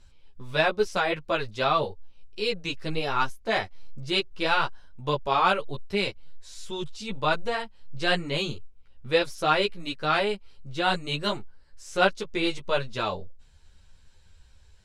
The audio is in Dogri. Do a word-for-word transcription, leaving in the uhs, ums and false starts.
वैबसाइट पर जाओ एह् दिक्खने आस्तै जे क्या बपार उत्थै सूचीबद्ध ऐ जां नेईं। व्यावसायिक निकाय जां निगम सर्च पेज पर जाओ।